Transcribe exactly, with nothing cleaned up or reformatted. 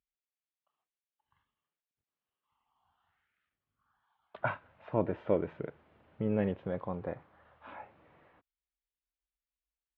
あ、そうです、そうです。みんなに詰め込んで。はい。